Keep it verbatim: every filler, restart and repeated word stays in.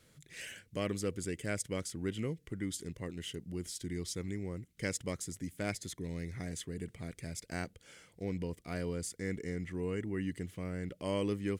Bottoms Up is a Castbox original produced in partnership with Studio seventy-one. Castbox is the fastest growing, highest rated podcast app on both iOS and Android, where you can find all of your